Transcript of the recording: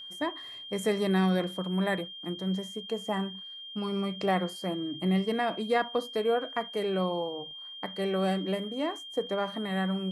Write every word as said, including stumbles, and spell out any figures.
es el llenado del formulario. Entonces, sí que sean muy, muy claros en, en el llenado. Y ya posterior a que lo, a que lo le envías, se te va a generar un